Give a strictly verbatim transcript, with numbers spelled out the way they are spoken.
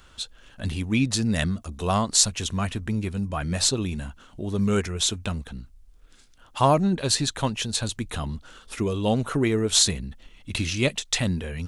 and he reads in them a glance such as might have been given by Messalina or the murderess of Duncan. Hardened as his conscience has become through a long career of sin, it is yet tender in